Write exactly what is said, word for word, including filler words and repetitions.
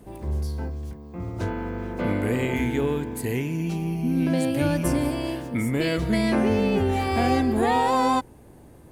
May your days May your days be merry, merry and bright.